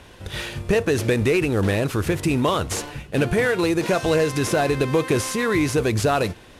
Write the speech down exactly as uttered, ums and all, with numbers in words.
Pip has been dating her man for fifteen months, and apparently the couple has decided to book a series of exotic